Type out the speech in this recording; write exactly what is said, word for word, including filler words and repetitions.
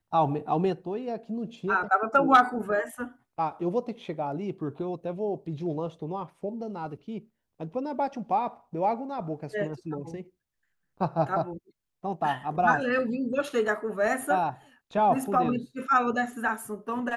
Aumentou e aqui não tinha. Ah, tava tão boa a conversa. Tá, eu vou ter que chegar ali, porque eu até vou pedir um lanche, tô numa fome danada aqui. Mas depois nós bate um papo, deu água na boca as crianças não, hein? Tá bom. Então tá, abraço. Valeu, viu? Gostei da conversa. Tá, tchau. Principalmente que falou desses assuntos tão